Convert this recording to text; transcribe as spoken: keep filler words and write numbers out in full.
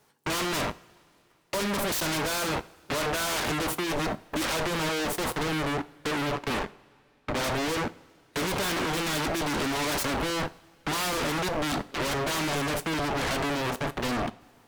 wonno on no Sénégal wada ndo fuugu bi aduna o fof rendu e wotto babu wol hitan ujunaji ɗiɗi e nogas e goo maaro e lebbi waddama e ndo fuugu bi aduna o fof rendu